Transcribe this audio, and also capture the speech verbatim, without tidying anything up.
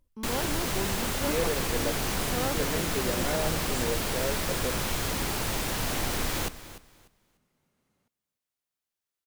মই মোৰ বন্ধুত্বৰ Ovviamente llamaban Universidad Católica.